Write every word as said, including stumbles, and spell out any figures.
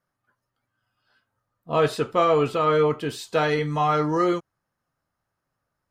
I suppose I ought to stay in my room.